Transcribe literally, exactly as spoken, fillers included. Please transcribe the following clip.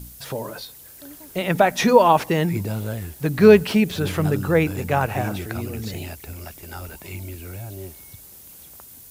for us. In fact, too often, the good keeps us from the great that God has for you and me.